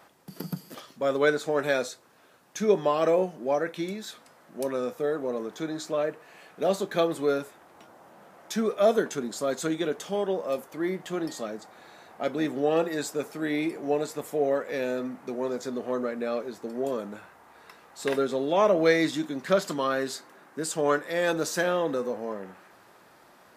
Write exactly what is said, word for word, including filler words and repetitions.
By the way, this horn has two Amato water keys, one on the third, one on the tuning slide. It also comes with two other tuning slides, so you get a total of three tuning slides. I believe one is the three, one is the four, and the one that's in the horn right now is the one. So there's a lot of ways you can customize this horn and the sound of the horn.